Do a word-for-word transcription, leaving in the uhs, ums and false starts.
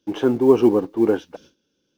Comencen dues obertures d'arc.